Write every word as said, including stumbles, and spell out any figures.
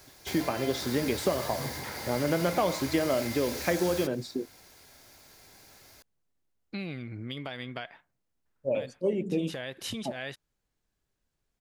去把那个时间给算好，啊，那那那到时间了你就开锅就能吃。嗯，明白明白。对，所以听起来听起来。